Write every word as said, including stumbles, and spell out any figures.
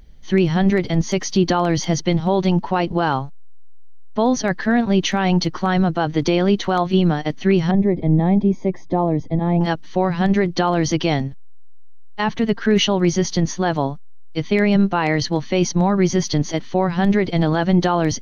three hundred sixty dollars has been holding quite well. Bulls are currently trying to climb above the daily twelve E M A at three hundred ninety-six dollars and eyeing up four hundred dollars again. After the crucial resistance level, Ethereum buyers will face more resistance at four hundred eleven dollars